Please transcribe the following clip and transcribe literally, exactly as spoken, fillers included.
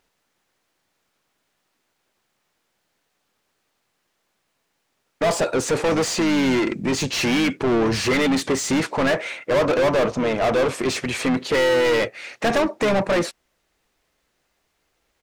Nossa, você falou desse, desse tipo, gênero específico, né? Eu adoro, eu adoro também. Adoro esse tipo de filme que é. Tem até um tema pra isso